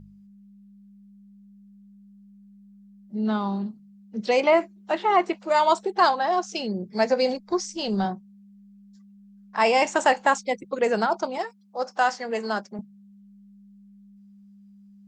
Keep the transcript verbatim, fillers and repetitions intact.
Não. O trailer já é tipo, é um hospital, né? Assim, mas eu vi muito por cima. Aí essa série que tá assistindo é tipo Grey's Anatomy, é? Outro tá assistindo Grey's Anatomy.